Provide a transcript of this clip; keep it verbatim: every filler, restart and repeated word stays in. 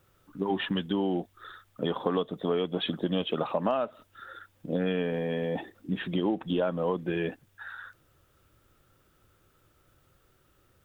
לא הושמדו היכולות הצבאיות והשלטוניות של החמאס, נפגעו פגיעה מאוד